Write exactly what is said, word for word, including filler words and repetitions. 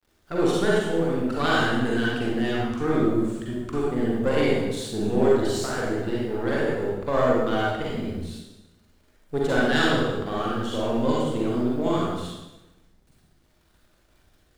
I was much more inclined than I can now prove to put in abeyance the more decidedly heretical part of my opinions, which I now look upon and saw mostly only once.